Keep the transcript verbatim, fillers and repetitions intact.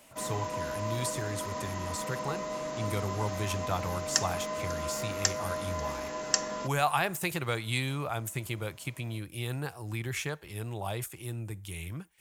Soul Care, a new series with Danielle Strickland. You can go to worldvision.org slash Carey, C A R E Y. Well, I am thinking about you. I'm thinking about keeping you in leadership, in life, in the game.